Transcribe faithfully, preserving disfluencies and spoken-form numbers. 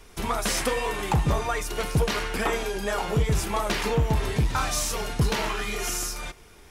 My story, my life's been full of pain. Now where's my glory? I so glorious.